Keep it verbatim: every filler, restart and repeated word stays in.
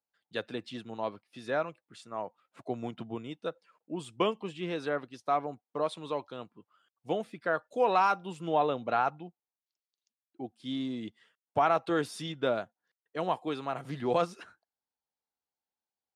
de atletismo nova que fizeram, que por sinal ficou muito bonita. Os bancos de reserva que estavam próximos ao campo vão ficar colados no alambrado, o que para a torcida é uma coisa maravilhosa.